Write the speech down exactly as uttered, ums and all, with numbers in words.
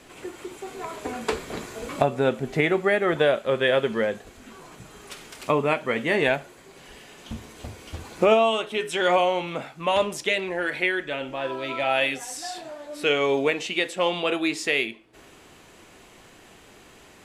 Of the potato bread or the or the other bread? Oh, that bread. Yeah, yeah. Well, the kids are home. Mom's getting her hair done, by the way, guys. So when she gets home, what do we say?